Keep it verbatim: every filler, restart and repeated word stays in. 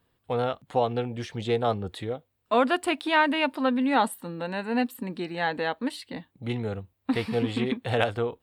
ona puanların düşmeyeceğini anlatıyor. Orada tek yerde yapılabiliyor aslında. Neden hepsini geri yerde yapmış ki? Bilmiyorum. Teknoloji herhalde